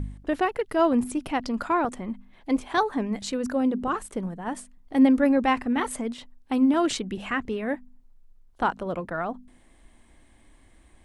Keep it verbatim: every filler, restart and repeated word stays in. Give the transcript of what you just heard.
But if I could go and see Captain Carleton and tell him that she was going to Boston with us, and then bring her back a message, I know she'd be happier," thought the little girl.